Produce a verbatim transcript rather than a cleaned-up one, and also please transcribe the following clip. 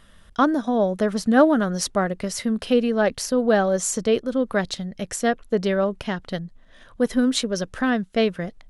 On the whole, there was no one on the Spartacus whom Katy liked so well as sedate little Gretchen, except the dear old captain, with whom she was a prime favorite.